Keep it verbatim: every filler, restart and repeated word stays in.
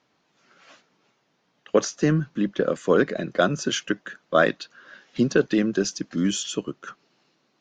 Trotzdem blieb der Erfolg ein ganzes Stück weit hinter dem des Debüts zurück.